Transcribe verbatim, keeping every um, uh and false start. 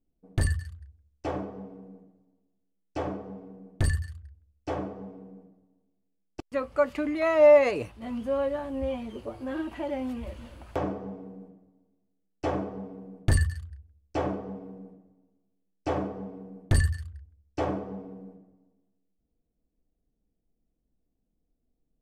Joko Tulie dan Zoyane kok na tharang